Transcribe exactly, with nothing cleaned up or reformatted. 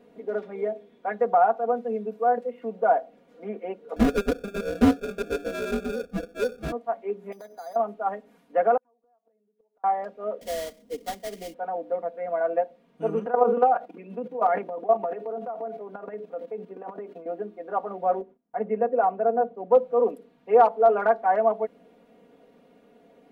गरज नाहीये, कारण ते बाळासाहेबांचं हिंदुत्व आहे ते शुद्ध आहे. मी एक हा एक झेंडा कायम आमचा आहे. जगाला काय असं एकांतात बोलताना उद्धव ठाकरे म्हणाले. तर दुसऱ्या बाजूला हिंदुत्व आणि भगवा मरेपर्यंत आपण सोडणार नाही. प्रत्येक जिल्ह्यामध्ये एक नियोजन केंद्र आपण उभारू आणि जिल्ह्यातील आमदारांना सोबत करून हे आपला लढा कायम आपण